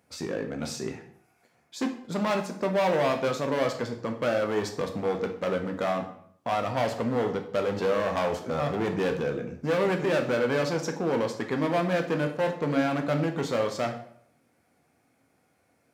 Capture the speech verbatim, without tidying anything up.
Siihen ei mennä siihen. Sitten sä mainitsit tuon Valuaatio, jossa roiskasit tuon P viisitoista multipeli, mikä on aina hauska multipeli. Se on hauska ja hyvin tieteellinen. Se on hyvin tieteellinen ja siltä se kuulostikin. Mä vaan mietin, että Fortum ei ainakaan nykyisellä